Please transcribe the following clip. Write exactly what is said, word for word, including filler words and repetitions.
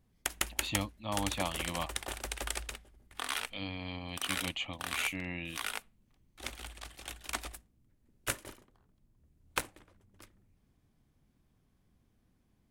行，那我想一个吧。呃，这个城市，